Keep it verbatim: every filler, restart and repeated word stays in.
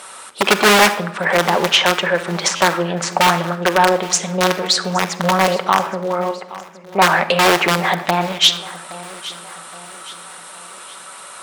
He could do nothing for her that would shelter her from discovery and scorn among the relatives and neighbors who once more made all her world. Now her airy dream had vanished.